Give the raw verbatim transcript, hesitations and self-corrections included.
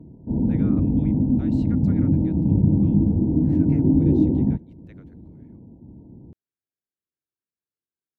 내가 안 보임, 나의 시각장애라는 게 더욱더 크게 보이는 시기가 이때가 된 거예요.